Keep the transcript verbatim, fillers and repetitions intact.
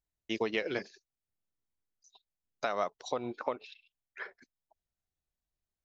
ดีกว่าเยอะเลยแต่แบบคนคน